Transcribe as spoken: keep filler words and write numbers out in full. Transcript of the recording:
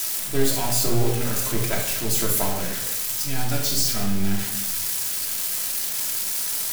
There's also an earthquake that kills her father. Yeah, that's just thrown in there.